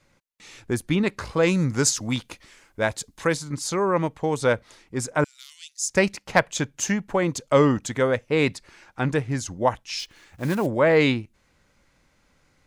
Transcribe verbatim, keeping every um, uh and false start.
There's been a claim this week that President Cyril Ramaphosa is allowing State Capture two point oh to go ahead under his watch. And in a way,